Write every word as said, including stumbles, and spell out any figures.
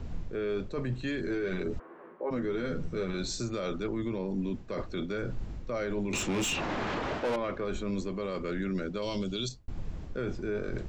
E, tabii ki e, ona göre e, sizler de uygun olduğu takdirde dahil olursunuz. Olan arkadaşlarımızla beraber yürümeye devam ederiz. Evet, e,